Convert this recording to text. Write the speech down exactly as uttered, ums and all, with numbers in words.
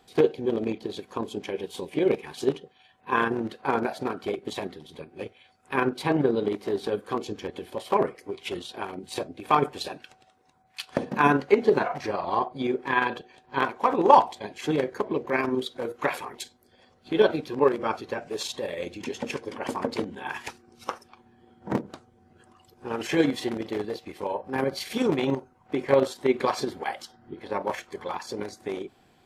thirty millimetres of concentrated sulfuric acid, and, and that's ninety-eight percent incidentally, and ten millilitres of concentrated phosphoric, which is um, seventy-five percent. And into that jar you add uh, quite a lot, actually, a couple of grams of graphite. So you don't need to worry about it at this stage, you just chuck the graphite in there. And I'm sure you've seen me do this before. Now it's fuming because the glass is wet, because I washed the glass, and as the